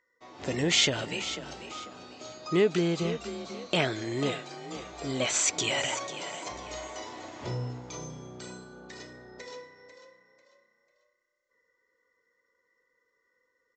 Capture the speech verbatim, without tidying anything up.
För nu kör vi. Nu blir det ännu läskigare.